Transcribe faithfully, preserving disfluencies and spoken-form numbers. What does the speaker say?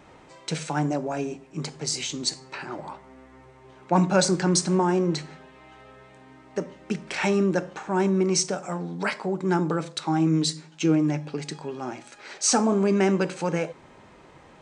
to find their way into positions of power. One person comes to mind that became the Prime Minister a record number of times during their political life. Someone remembered for their